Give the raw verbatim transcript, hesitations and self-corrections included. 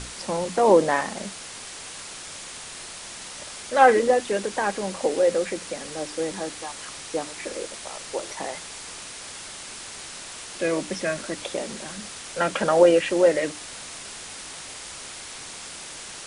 从豆奶，那人家觉得大众口味都是甜的，所以他加糖浆之类的吧，我猜。对，我不喜欢喝甜的，那可能我也是味蕾